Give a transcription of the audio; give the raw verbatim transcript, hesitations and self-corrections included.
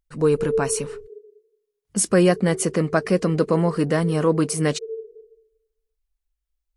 боєприпасів. З п'ятнадцятим пакетом допомоги Данія робить значні